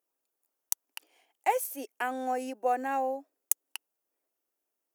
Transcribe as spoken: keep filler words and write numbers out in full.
Esi aŋɔ yibɔ na wo.